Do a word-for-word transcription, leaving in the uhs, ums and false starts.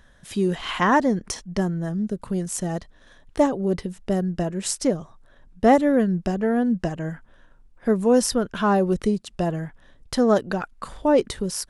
If you hadn't done them, the Queen said, that would have been better still. Better and better and better. Her voice went high with each better, till it got quite to a